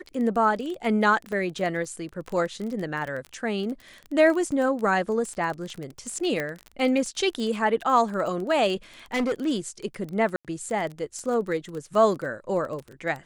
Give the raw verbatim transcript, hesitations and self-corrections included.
in the body and not very generously proportioned in the matter of train, there was no rival establishment to sneer, and Miss Chickie had it all her own way, and at least it could never be said that Slowbridge was vulgar or overdressed.